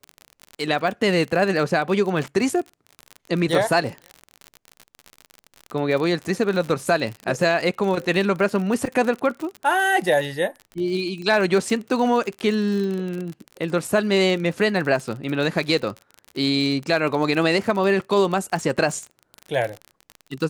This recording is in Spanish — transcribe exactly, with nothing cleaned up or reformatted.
en la parte de detrás, de la, o sea, apoyo como el tríceps en mis ¿Ya? dorsales. Como que apoyo el tríceps en los dorsales. O sea, es como tener los brazos muy cerca del cuerpo. Ah, ya, ya, ya. Y, y claro, yo siento como que el, el dorsal me, me frena el brazo y me lo deja quieto. Y claro, como que no me deja mover el codo más hacia atrás. Claro. Entonces